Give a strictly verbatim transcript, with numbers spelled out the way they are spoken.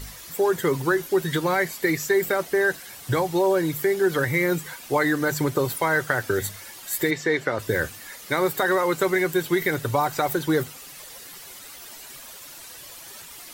Forward to a great fourth of July. Stay safe out there. Don't blow any fingers or hands while you're messing with those firecrackers. Stay safe out there. Now let's talk about what's opening up this weekend at the box office. We have